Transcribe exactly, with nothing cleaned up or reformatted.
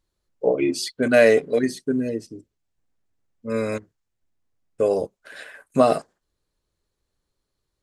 美味しくない、美味しくないし。うん。そう。まあ、